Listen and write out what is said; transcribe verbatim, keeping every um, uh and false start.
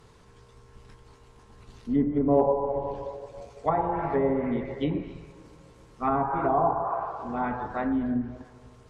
Nhịp mười một quay về nhịp chín, và khi đó là chúng ta nhìn